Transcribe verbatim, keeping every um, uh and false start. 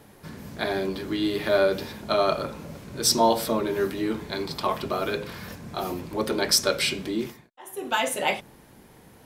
and we had uh, a small phone interview and talked about it, um, what the next step should be. Best advice that I